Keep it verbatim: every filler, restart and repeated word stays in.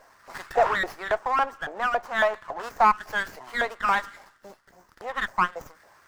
If you wear uniforms, the military, police officers, security guards, you're going to find this